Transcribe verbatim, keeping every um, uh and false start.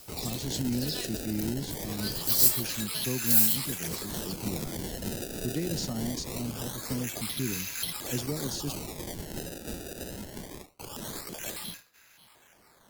processing units, C P Us, and application programming interfaces, A P Is, for data science and high-performance computing, as well as systems.